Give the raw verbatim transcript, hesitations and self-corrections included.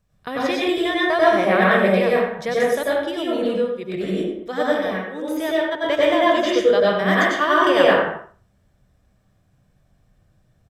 Argentina तब हैरान रह गया जब सबकी उम्मीदों के विपरीत वह कैमरून से अपना पहला विश्व कप मैच हार गया।